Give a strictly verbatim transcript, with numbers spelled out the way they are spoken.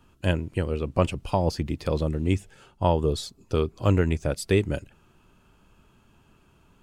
And, you know, there's a bunch of policy details underneath all of those, the, underneath that statement.